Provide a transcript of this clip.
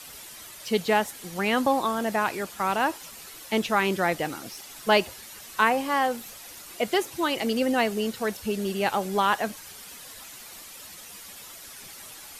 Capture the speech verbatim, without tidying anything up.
to just ramble on about your product and try and drive demos. Like I have, at this point, I mean, even though I lean towards paid media, a lot of